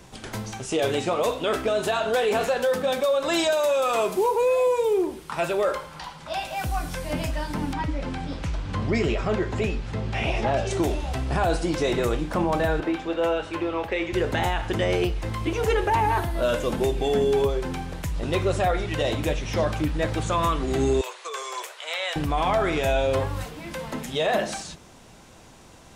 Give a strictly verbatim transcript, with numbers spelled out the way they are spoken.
Let's see how everything's going. Oh, Nerf gun's out and ready. How's that Nerf gun going, Liam? Woohoo! How's it work? It, it works good. It goes one hundred feet. Really, one hundred feet? Man, that is cool. How's D J doing? You come on down to the beach with us? You doing okay? Did you get a bath today? Did you get a bath? That's a good boy. And Nicholas, how are you today? You got your shark tooth necklace on? Whoa. And Mario. Yes.